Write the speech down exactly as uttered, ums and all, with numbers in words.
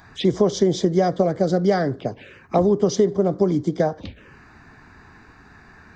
si fosse insediato alla Casa Bianca, ha avuto sempre una politica